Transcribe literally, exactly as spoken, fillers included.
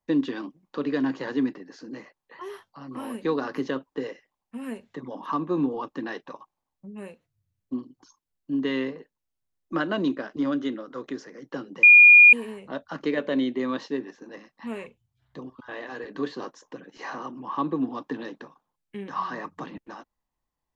チュンチュン鳥が鳴き始めてですね、あの、はい、夜が明けちゃって、はい、でも半分も終わってないと。はい、うん、で、まあ、何人か日本人の同級生がいたんで、えー、明け方に電話してですね、はい、でお前あれどうしたっつったら、いやもう半分も終わってないと。うん、ああやっぱりな。